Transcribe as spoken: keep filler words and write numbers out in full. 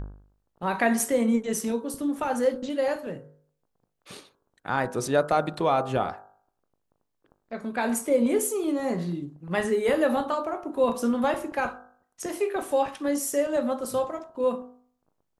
Uma calistenia, assim, eu costumo fazer direto, velho. Ah, então você já tá habituado já. É com calistenia, sim, né? De... Mas aí é levantar o próprio corpo. Você não vai ficar. Você fica forte, mas você levanta só o próprio corpo.